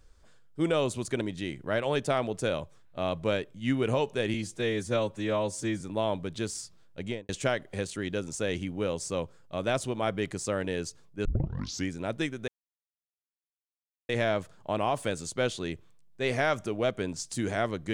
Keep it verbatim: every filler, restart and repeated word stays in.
who knows what's going to be G, right? Only time will tell. Uh, but you would hope that he stays healthy all season long, but just, again, his track history doesn't say he will. So uh, that's what my big concern is this season. I think that they, they have, on offense especially, they have the weapons to have a good